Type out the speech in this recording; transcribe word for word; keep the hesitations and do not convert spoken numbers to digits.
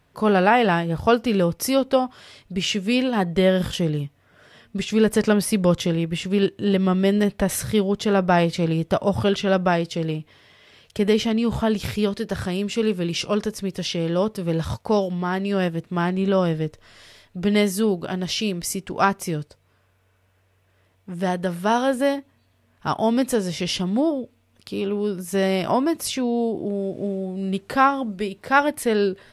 כל הלילה יכולתי להוציא אותו בשביל הדרך שלי. בשביל לצאת למסיבות שלי, בשביל לממן את הסחירות של הבית שלי, את האוכל של הבית שלי. כדי שאני אוכל לחיות את החיים שלי ולשאול את עצמי את השאלות ולחקור מה אני אוהבת, מה אני לא אוהבת. בני זוג, אנשים, סיטואציות. והדבר הזה, האומץ הזה ששמור, כאילו זה אומץ שהוא הוא, הוא ניכר בעיקר אצל